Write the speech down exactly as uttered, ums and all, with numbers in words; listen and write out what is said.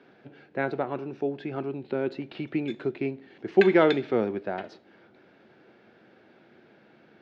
down to about one hundred forty, one hundred thirty, keeping it cooking. Before we go any further with that,